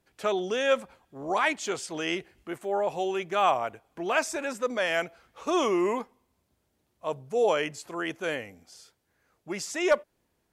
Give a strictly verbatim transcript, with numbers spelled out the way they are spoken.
to live righteously before a holy God. Blessed is the man who avoids three things. We see a